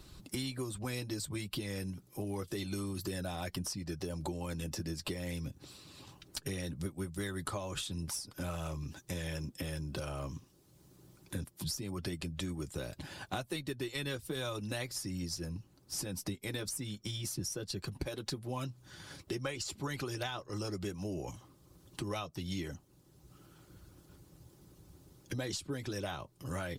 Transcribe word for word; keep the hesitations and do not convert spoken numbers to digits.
Eagles win this weekend, or if they lose, then I can see that them going into this game and, and with very cautious um, and and um, and seeing what they can do with that. I think that the N F L next season, since the N F C East is such a competitive one, they may sprinkle it out a little bit more throughout the year. It may sprinkle it out, right?